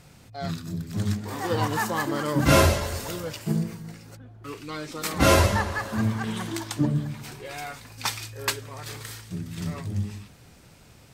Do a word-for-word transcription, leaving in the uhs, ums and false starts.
Look on the farm, I know. Look nice, I know. Yeah, early morning. Oh.